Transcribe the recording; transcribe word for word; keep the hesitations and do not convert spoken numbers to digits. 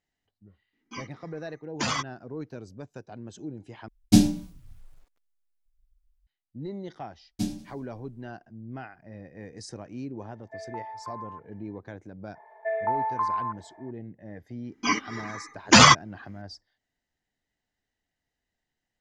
لكن قبل ذلك أنوه أن رويترز بثت عن مسؤول في حماس للنقاش حول هدنة مع إسرائيل، وهذا تصريح صادر لوكالة الأنباء رويترز عن مسؤول في حماس تحدث أن حماس